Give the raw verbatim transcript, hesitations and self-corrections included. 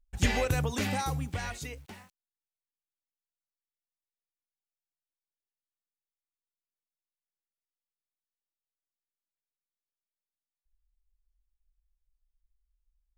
You wouldn't believe how we rap shit.